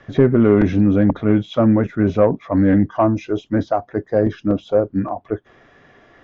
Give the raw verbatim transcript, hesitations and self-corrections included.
Creative illusions include some which result from the unconscious misapplication of certain obligations.